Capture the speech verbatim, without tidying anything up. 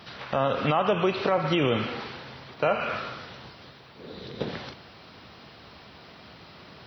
Надо быть правдивым. Так?